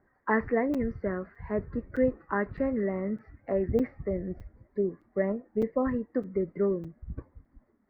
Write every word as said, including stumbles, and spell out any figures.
Aslan himself had secret Archenland's existence to Frank before he took the throne.